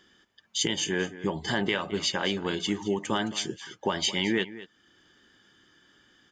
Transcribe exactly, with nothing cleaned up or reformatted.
现时咏叹调被狭义为几乎专指管弦乐